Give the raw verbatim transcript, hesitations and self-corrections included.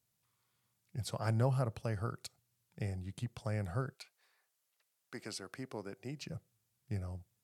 And so I know how to play hurt, and you keep playing hurt because there are people that need you. You know,